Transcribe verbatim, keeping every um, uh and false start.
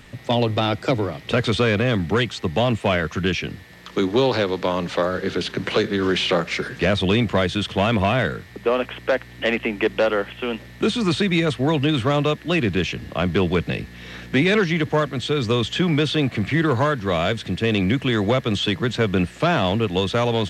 followed by a cover-up. Texas A and M breaks the bonfire tradition. We will have a bonfire if it's completely restructured. Gasoline prices climb higher. Don't expect anything to get better soon. This is the C B S World News Roundup Late Edition. I'm Bill Whitney. The Energy Department says those two missing computer hard drives containing nuclear weapons secrets have been found at Los Alamos